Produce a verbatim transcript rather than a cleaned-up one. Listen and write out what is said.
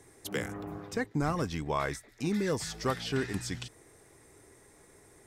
Technology-wise, email structure and security